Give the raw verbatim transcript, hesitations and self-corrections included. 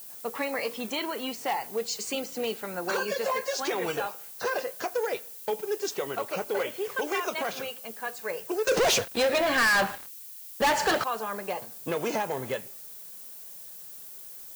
But Kramer, if he did what you said, which seems to me from the way cut you just explained yourself... Cut it. Cut the rate. Open the discount window. Okay, cut the rate. If he comes Relieve out the next pressure. week and cuts rate... Relieve the pressure. You're going to have... That's going to cause Armageddon. No, we have Armageddon.